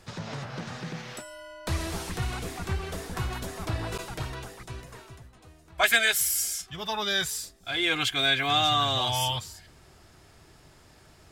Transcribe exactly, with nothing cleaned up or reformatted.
パイセンです。ゆば太郎です。はい、よろしくお願いします。